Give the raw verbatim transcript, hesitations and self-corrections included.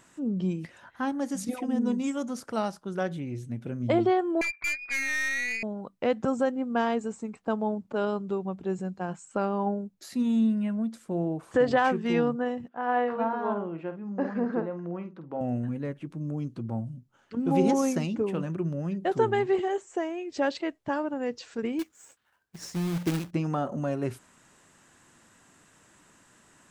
Ai, mas esse de filme é no uns. nível dos clássicos da Disney pra Ele mim. é muito bom. É dos animais assim que estão montando uma apresentação. Sim, é muito Você fofo. já viu, Tipo, né? Ai, é muito bom. claro, eu já vi muito, ele é muito bom. Ele é, tipo, muito bom. Eu vi recente, eu Muito. lembro Eu também muito. vi recente. Acho que ele tava na Netflix. Sim, tem, tem uma, uma elefante